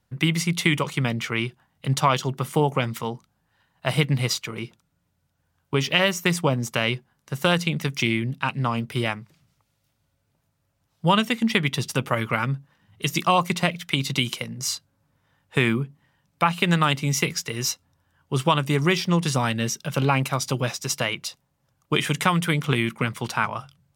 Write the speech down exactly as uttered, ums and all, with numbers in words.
a B B C Two documentary entitled Before Grenfell, A Hidden History, which airs this Wednesday, the thirteenth of June at nine p m. One of the contributors to the programme is the architect Peter Deakins, who, back in the nineteen sixties, was one of the original designers of the Lancaster West estate, which would come to include Grenfell Tower.